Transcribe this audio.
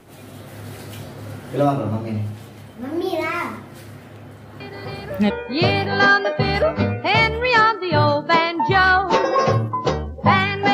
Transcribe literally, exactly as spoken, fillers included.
ఇలా వాంగ mummy mummy రా Yiddle on the fiddle, Henry on the old banjo.